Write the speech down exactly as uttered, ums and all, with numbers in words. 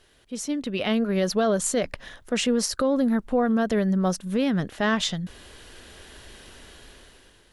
She seemed to be angry as well as sick, for she was scolding her poor mother in the most vehement fashion.